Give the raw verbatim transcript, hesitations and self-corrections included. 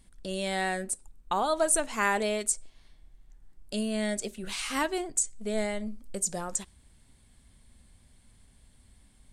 And all of us have had it. And if you haven't, then it's bound to happen.